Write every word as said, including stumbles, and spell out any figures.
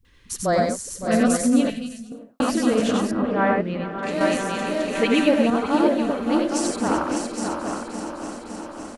Splice. My most communicating observations will guide me that you have not yet completely stopped.